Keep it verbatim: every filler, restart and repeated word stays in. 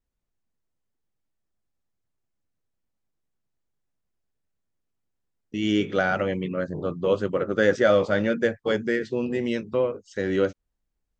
Sí, claro, en mil novecientos doce, por eso te decía, dos años después de su hundimiento se dio